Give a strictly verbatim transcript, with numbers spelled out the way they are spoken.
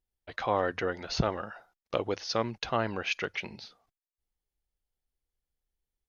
by car during the summer, but with some time restrictions.